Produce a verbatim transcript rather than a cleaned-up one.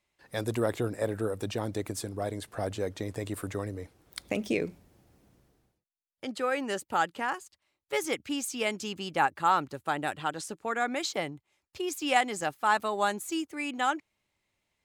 and the director and editor of the John Dickinson Writings Project. Jane, thank you for joining me. Thank you. Enjoying this podcast? Visit P C N T V dot com to find out how to support our mission. P C N is a five oh one c three non-